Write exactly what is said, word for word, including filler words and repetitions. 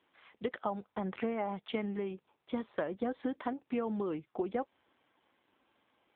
Đức ông Andrea Genli, cha sở giáo xứ Thánh Pio mười của giáo